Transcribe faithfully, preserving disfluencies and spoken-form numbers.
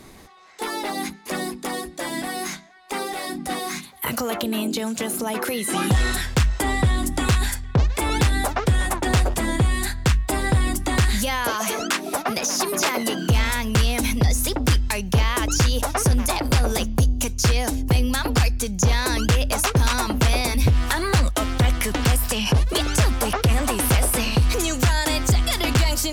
Act like an angel, just like crazy. Yeah, 내 심장이 강림, 넌 씨피알 같이 손대면 like 피카츄. 백만 볼트 전기 is pumping. I'm on a dark bestie, 미쳐 boy candy sassy. You run it, check it again.